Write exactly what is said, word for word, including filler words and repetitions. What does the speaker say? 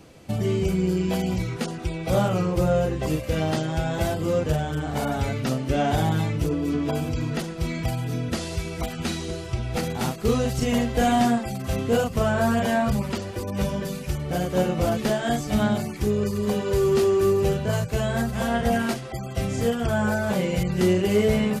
Walau berjuta godaan mengganggu, aku cinta kepadamu, tak terbatas waktu, takkan ada selain dirimu.